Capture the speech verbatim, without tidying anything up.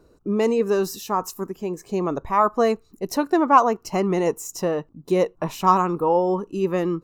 Many of those shots for the Kings came on the power play. It took them about like ten minutes to get a shot on goal even.